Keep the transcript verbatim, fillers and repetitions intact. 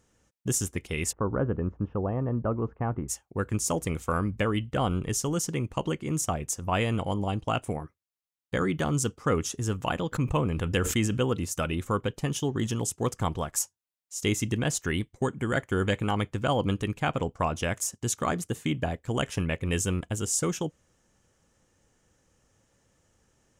This is the case for residents in Chelan and Douglas counties, where consulting firm Berry Dunn is soliciting public insights via an online platform. Berry Dunn's approach is a vital component of their feasibility study for a potential regional sports complex. Stacy Demestri, Port Director of Economic Development and Capital Projects, describes the feedback collection mechanism as a social